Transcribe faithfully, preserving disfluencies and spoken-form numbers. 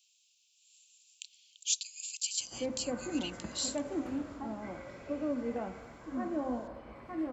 Что вы хотите найти, говори, пес?